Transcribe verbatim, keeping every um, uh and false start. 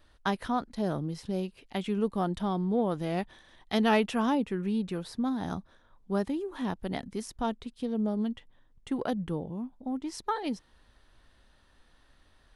"I can't tell, Miss Lake, as you look on Tom Moore there, and I try to read your smile, whether you happen at this particular moment to adore or despise."